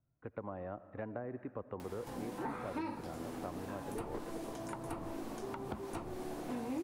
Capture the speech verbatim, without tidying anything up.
ഘട്ടമായ രണ്ടായിരത്തി പത്തൊമ്പത് ഏപ്രിൽ പതിനെട്ടിനാണ് തമിഴ്നാട്ടിലെ വോട്ടെടുപ്പ്.